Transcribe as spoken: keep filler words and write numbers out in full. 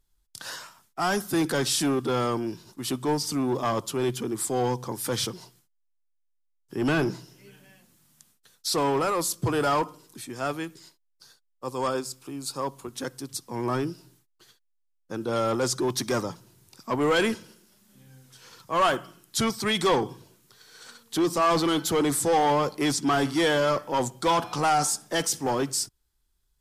I think I should, um, we should go through our twenty twenty-four confession. Amen. Amen. So let us pull it out if you have it. Otherwise, please help project it online. And uh, let's go together. Are we ready? Yeah. All right. Two, three, go. two thousand twenty-four is my year of God-class exploits